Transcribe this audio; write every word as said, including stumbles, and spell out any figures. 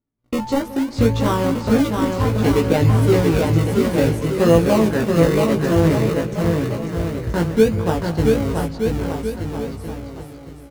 Just since your child was protected against serious diseases for a longer period of time. A big question.